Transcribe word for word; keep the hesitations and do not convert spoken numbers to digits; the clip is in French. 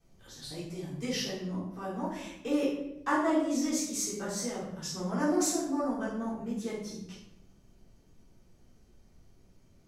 Parce que ça a été un déchaînement, vraiment. Et analyser ce qui s'est passé à ce moment-là, non seulement l'emballement médiatique,